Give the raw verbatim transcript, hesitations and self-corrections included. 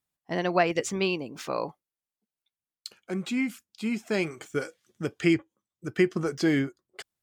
and in a way that's meaningful. And do you do you think that the people the people that do